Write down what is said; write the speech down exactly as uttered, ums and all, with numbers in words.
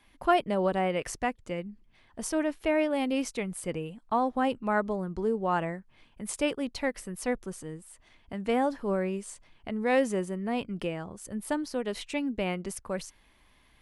quite know what I had expected. A sort of fairyland eastern city, all white marble and blue water, and stately Turks in surplices, and veiled houris, and roses and nightingales, and some sort of string band discourse.